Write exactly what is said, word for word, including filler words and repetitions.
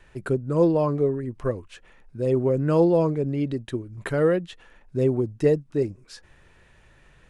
They could no longer reproach. They were no longer needed to encourage. They were dead things.